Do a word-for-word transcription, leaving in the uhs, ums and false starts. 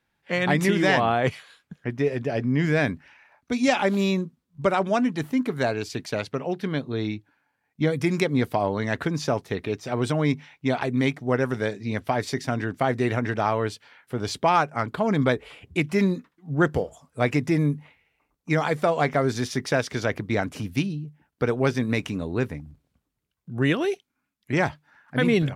I knew then. I did. I knew then. But yeah, I mean, but I wanted to think of that as success. But ultimately, you know, it didn't get me a following. I couldn't sell tickets. I was only, you know, I'd make whatever the, you know, five, six hundred, five to eight hundred dollars for the spot on Conan, but it didn't ripple. Like it didn't, you know, I felt like I was a success because I could be on T V, but it wasn't making a living. Really? Yeah. I mean, I mean